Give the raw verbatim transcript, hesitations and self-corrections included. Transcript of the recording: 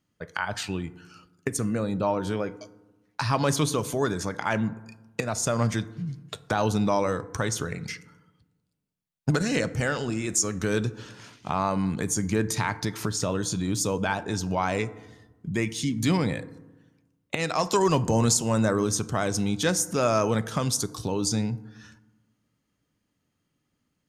like actually it's a million dollars. They're like, how am I supposed to afford this? Like I'm in a seven hundred thousand dollar price range. But hey, apparently it's a good, um, it's a good tactic for sellers to do. So that is why they keep doing it. And I'll throw in a bonus one that really surprised me. Just the, when it comes to closing,